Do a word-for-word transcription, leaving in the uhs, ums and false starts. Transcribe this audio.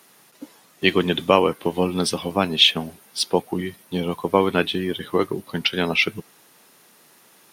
"Jego niedbałe, powolne zachowanie się, spokój nie rokowały nadziei rychłego ukończenia naszego."